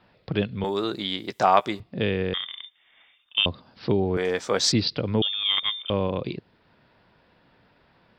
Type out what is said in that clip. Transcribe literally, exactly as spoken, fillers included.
på den måde i et derby. Øh, og få, øh, få assist og mål og